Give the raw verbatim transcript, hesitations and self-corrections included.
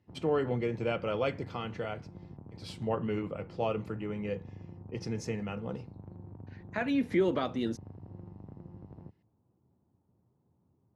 story. Won't get into that, but I like the contract. It's a smart move. I applaud him for doing it. It's an insane amount of money. How do you feel about the